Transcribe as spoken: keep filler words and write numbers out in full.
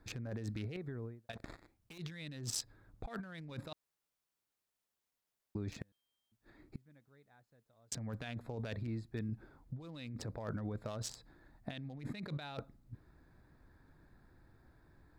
that is behaviorally, that Adrian is partnering with us solution. He's been a great asset to us, and we're thankful that he's been willing to partner with us. And when we think about